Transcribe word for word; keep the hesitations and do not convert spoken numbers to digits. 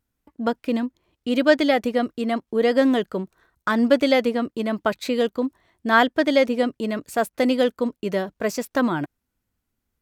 ബക്കിനും ഇരുപതിലധികം ഇനം ഉരഗങ്ങൾക്കും അൻപതിലധികം ഇനം പക്ഷികൾക്കും നാൽപതിലധികം ഇനം സസ്തനികൾക്കും ഇത് പ്രശസ്തമാണ്.